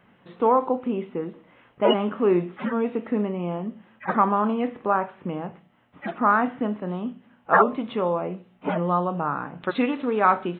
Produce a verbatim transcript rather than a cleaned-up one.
historical pieces that include Summaries Ecumenian, Harmonious Blacksmith, Surprise Symphony, Ode to Joy, and Lullaby for two to three octaves